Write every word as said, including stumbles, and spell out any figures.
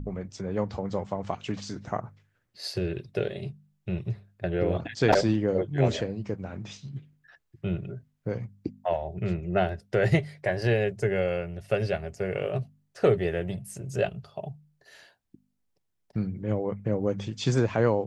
我们只能用同一种方法去治它。是，对，嗯，感觉我这也是一个目前一个难题。嗯，对，哦，嗯，那对，感谢这个分享的这个特别的例子，这样好。嗯，没有没有问题。其实还有